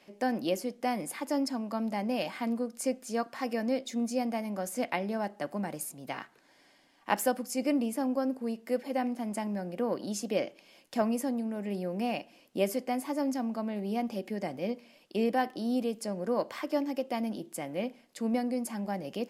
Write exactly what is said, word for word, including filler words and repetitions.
했던 예술단 사전점검단의 한국 측 지역 파견을 중지한다는 것을 알려왔다고 말했습니다. 앞서 북측은 리성권 고위급 회담단장 명의로 이십일 경의선 육로를 이용해 예술단 사전점검을 위한 대표단을 일 박 이 일 일정으로 파견하겠다는 입장을 조명균 장관에게